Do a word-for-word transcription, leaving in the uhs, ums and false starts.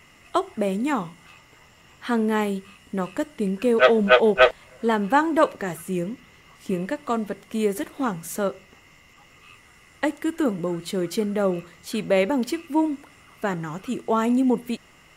Ốc bé nhỏ. Hàng ngày nó cất tiếng kêu ồm ồm, làm vang động cả giếng, khiến các con vật kia rất hoảng sợ. Ếch cứ tưởng bầu trời trên đầu chỉ bé bằng chiếc vung, và nó thì oai như một vị